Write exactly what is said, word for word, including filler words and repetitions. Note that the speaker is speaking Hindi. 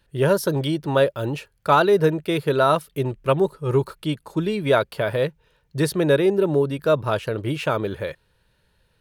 यह संगीतमय अंश काले धन के खिलाफ इन प्रमुख रुख की खुली व्याख्या है, जिसमें नरेंद्र मोदी का भाषण भी शामिल है।